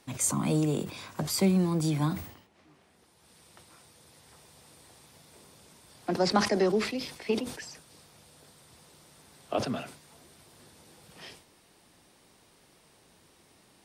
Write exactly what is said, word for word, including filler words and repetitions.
Accent, et il est absolument divin. Und was macht er beruflich, Felix? Warte mal.